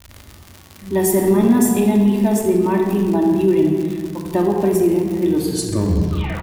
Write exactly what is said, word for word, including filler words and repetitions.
Las hermanas eran hijas de Martin Van Buren, octavo presidente de los Stones.